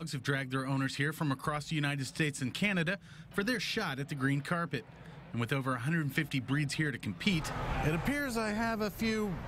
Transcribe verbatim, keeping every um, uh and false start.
Dogs have dragged their owners here from across the United States and Canada for their shot at the green carpet. And with over one hundred fifty breeds here to compete, it appears I have a few